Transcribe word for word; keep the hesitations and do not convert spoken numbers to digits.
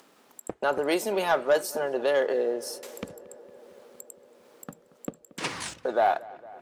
Now the reason we have redstone under there is for that.